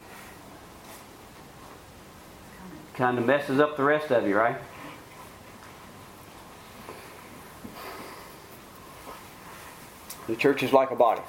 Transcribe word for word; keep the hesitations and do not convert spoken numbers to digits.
Kind of messes up the rest of you, right? The church is like a body.